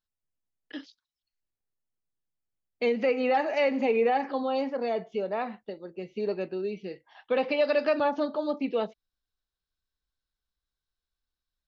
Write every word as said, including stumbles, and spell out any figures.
Enseguida, enseguida, ¿cómo es? Reaccionaste, porque sí, lo que tú dices. Pero es que yo creo que más son como situaciones